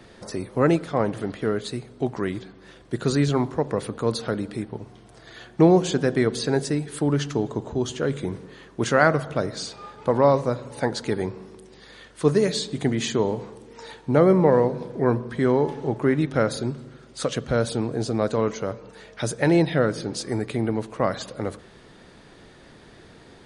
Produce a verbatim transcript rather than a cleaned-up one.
or any kind of impurity or greed, because these are improper for God's holy people. Nor should there be obscenity, foolish talk, or coarse joking, which are out of place, but rather thanksgiving. For this you can be sure, no immoral or impure or greedy person, such a person is an idolater, has any inheritance in the kingdom of Christ and of